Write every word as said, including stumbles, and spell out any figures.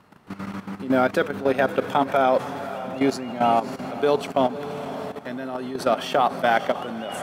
You know, I typically have to pump out using uh, a bilge pump, and then I'll use a shop vac up in the